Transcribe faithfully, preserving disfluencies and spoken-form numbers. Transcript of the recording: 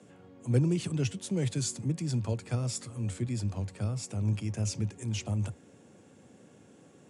Und wenn du mich unterstützen möchtest mit diesem Podcast und für diesen Podcast, dann geht das mit Entspannt